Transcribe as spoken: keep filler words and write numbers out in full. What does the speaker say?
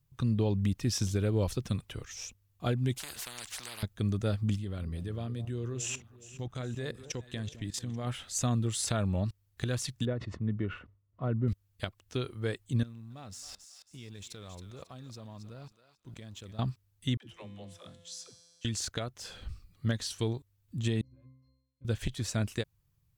Rock'n'Roll Beat'i sizlere bu hafta tanıtıyoruz. Albümdeki sanatçılar hakkında da bilgi vermeye devam ediyoruz. Vokalde çok genç bir isim var. Sander Sermon. Klasik Delight isimli bir albüm yaptı ve inanılmaz iyi eleştiri aldı. Aynı zamanda bu genç adam iyi bir trombon sanatçısı. Jill Scott, Maxwell, J. da fifty Cent'li